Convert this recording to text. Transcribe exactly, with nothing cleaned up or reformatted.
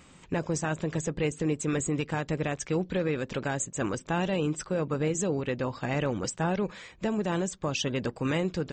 Nakon sastanka sa predstavnicima sindikata gradske uprave i vatrogasaca Mostara, Incko je obavezao ured O H R-a u Mostaru da mu danas pošalje dokument od